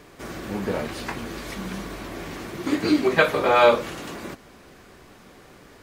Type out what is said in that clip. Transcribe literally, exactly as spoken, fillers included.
убирается. We have uh,